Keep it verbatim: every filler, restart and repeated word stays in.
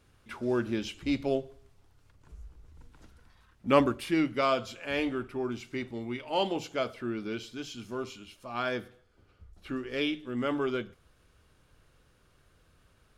toward his people. Number two, God's anger toward his people. We almost got through this. This is verses five through eight. Remember that